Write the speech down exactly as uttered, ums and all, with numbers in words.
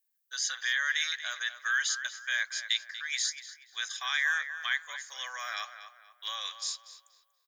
The severity of adverse effects increased with higher microflora loads.